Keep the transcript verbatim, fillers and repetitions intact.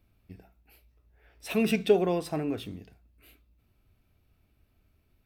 상식적으로 사는 것입니다.